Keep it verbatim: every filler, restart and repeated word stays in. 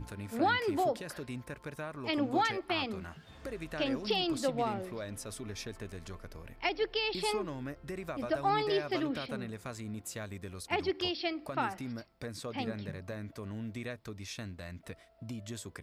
Anthony Frankie fu chiesto di interpretarlo con voce atona per evitare ogni possibile influenza sulle scelte del giocatore. Il suo nome derivava da un'idea valutata nelle fasi iniziali dello sviluppo, quando il team pensò di rendere Denton un diretto discendente di Gesù Cristo.